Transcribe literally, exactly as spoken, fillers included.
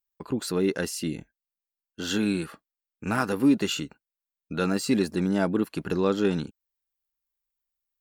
вокруг своей оси. «Жив! Надо вытащить!» Доносились до меня обрывки предложений.